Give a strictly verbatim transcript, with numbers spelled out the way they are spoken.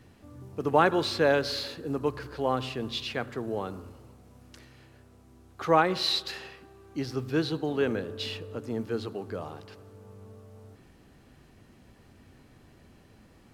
But the Bible says in the book of Colossians chapter one, Christ is the visible image of the invisible God.